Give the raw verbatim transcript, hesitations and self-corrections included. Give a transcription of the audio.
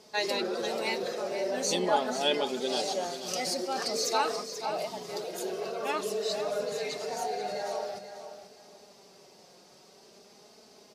Immer einmal gewinnen.